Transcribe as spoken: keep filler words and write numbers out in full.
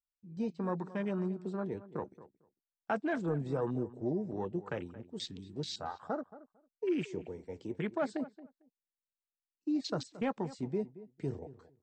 Детям обыкновенно не позволяют трогать. Однажды он взял муку, воду, коринку, сливы, сахар и еще кое-какие припасы и состряпал себе пирог.